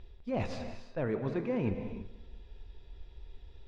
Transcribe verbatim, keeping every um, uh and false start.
Yes, there it was again.